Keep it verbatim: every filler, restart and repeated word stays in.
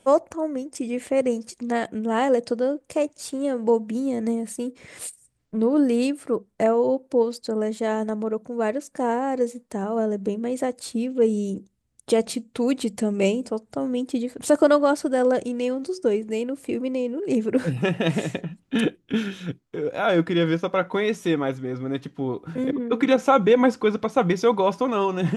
totalmente diferente. Na- lá ela é toda quietinha, bobinha, né? Assim, no livro é o oposto. Ela já namorou com vários caras e tal. Ela é bem mais ativa e de atitude também, totalmente diferente. Só que eu não gosto dela em nenhum dos dois, nem no filme, nem no livro. Ah, eu queria ver só pra conhecer mais mesmo, né? Tipo, eu, eu Uhum. queria saber mais coisa pra saber se eu gosto ou não, né?